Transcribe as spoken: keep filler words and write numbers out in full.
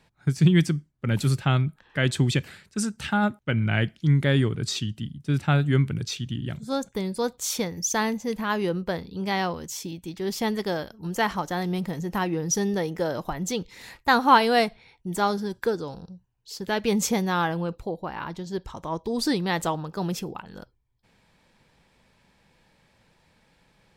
因为这本来就是他该出现，这是他本来应该有的栖地，这是他原本的栖地一样。说等于说浅山是他原本应该要有的栖地，就是现在这个我们在好家里面可能是他原生的一个环境，但后来因为你知道是各种时代变迁啊，人为破坏啊，就是跑到都市里面来找我们，跟我们一起玩了。